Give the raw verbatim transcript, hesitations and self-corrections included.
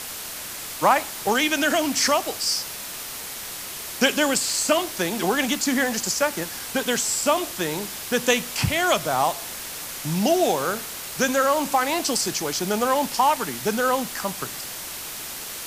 right? Or even their own troubles. There, there was something that we're going to get to here in just a second, that there's something that they care about more than their own financial situation, than their own poverty, than their own comfort.